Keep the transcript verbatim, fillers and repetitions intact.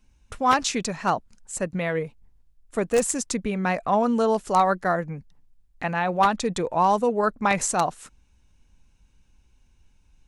"'Want you to help," said Mary, "for this is to be my own little flower garden, and I want to do all the work myself."